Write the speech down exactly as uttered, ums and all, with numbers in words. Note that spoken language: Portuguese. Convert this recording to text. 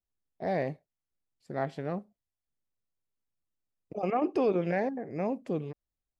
É, você não acha não? Não, não tudo, né? Não tudo.